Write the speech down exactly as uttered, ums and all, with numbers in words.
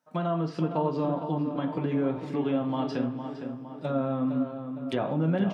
Mein Name ist Philipp Hauser und mein Kollege Florian Martin. Ähm, ja, unser Manager